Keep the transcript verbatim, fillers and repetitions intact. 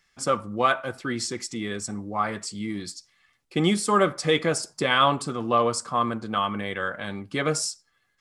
of what a three sixty is and why it's used. Can you sort of take us down to the lowest common denominator and give us